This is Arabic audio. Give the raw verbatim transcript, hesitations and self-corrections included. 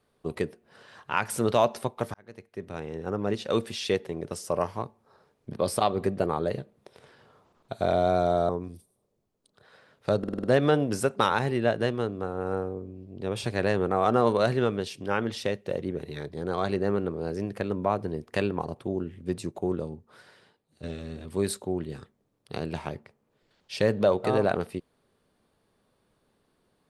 وكده، عكس ما تقعد تفكر في حاجة تكتبها. يعني انا ماليش قوي في الشاتنج ده الصراحة، بيبقى صعب جدا عليا. فدايما بالذات مع اهلي، لا دايما ما يا باشا كلام. انا انا واهلي ما مش بنعمل شات تقريبا. يعني انا واهلي دايما لما عايزين نكلم بعض نتكلم على طول فيديو كول او فويس كول يعني، اقل حاجه. شات بقى وكده لا، اه. ما في.